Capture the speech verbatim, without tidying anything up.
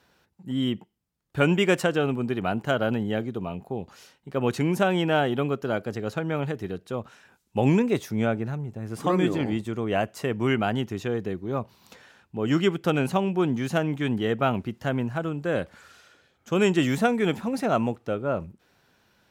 이 변비가 찾아오는 분들이 많다라는 이야기도 많고, 그러니까 뭐 증상이나 이런 것들 아까 제가 설명을 해드렸죠. 먹는 게 중요하긴 합니다. 그래서 섬유질 그럼요. 위주로 야채, 물 많이 드셔야 되고요. 뭐 육 위부터는 성분, 유산균, 예방, 비타민 하루인데 저는 이제 유산균을 평생 안 먹다가